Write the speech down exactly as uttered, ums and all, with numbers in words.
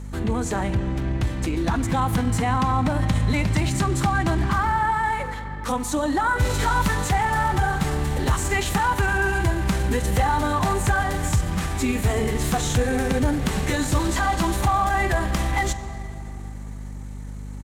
nur sein. Die Landgrafentherme lädt dich zum Träumen ein. Komm zur Landgrafentherme, lass dich verwöhnen, mit Wärme und Salz die Welt verschönen. Gesundheit und Freude